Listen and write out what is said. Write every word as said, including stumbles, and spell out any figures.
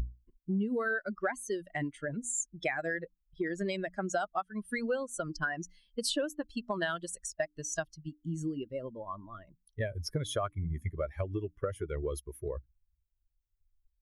newer, aggressive entrants gathered. Here's a name that comes up, offering free will sometimes. It shows that people now just expect this stuff to be easily available online. Yeah, it's kind of shocking when you think about how little pressure there was before.